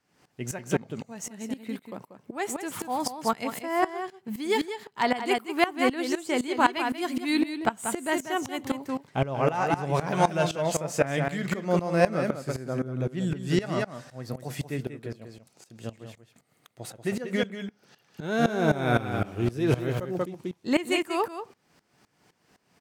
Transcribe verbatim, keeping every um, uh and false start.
Exactement. Ouais, c'est ridicule, quoi. Ouest-France point F R vire à la découverte des logiciels libres avec virgule par Sébastien Breteau. Alors là, ils ont vraiment de la chance. C'est un gul comme on en aime, parce que c'est dans la ville de Vire. Ils ont profité de l'occasion. C'est bien joué. Pour ça, les virgules. Ah, rusé, j'avais pas compris. Les échos.